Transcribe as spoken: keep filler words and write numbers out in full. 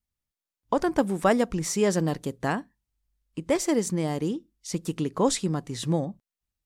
Όταν τα βουβάλια πλησίαζαν αρκετά, οι τέσσερις νεαροί, σε κυκλικό σχηματισμό,